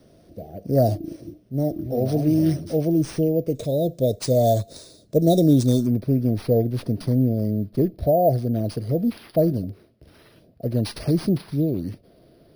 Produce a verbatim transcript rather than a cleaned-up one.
that. Yeah, not overly overly sure what they call it, but uh, but another news, Nate, in the pregame show, just continuing, Jake Paul has announced that he'll be fighting against Tyson Fury